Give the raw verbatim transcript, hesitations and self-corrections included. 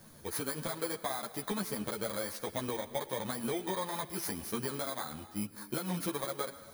O se da entrambe le parti, come sempre del resto, quando un rapporto ormai logoro non ha più senso di andare avanti, l'annuncio dovrebbe